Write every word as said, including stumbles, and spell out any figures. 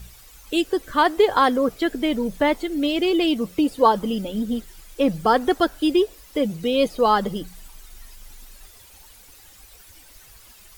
इक खाद्य आलोचक दे रूपै च मेरे लेई रुट्टी सोआदली नेईं ही। एह् बद्ध पक्की दी ते बेसोआद ही।